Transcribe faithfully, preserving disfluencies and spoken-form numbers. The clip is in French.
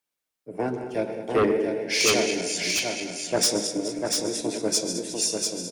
vingt-quatre quai Charis, soixante-neuf, cent soixante-dix.